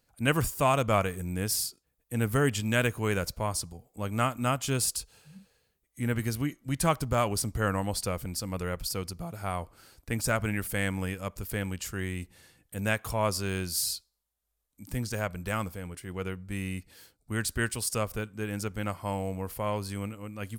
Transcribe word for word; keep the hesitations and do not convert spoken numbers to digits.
I never thought about it in this, in a very genetic way that's possible. Like not not just, you know, because we, we talked about with some paranormal stuff in some other episodes about how things happen in your family, up the family tree, and that causes things to happen down the family tree, whether it be weird spiritual stuff that, that ends up in a home or follows you, and like you